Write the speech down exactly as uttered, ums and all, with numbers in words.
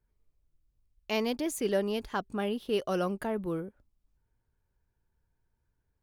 এনেতে চিলনীয়ে থাপ মাৰি সেই অলংকাৰবোৰ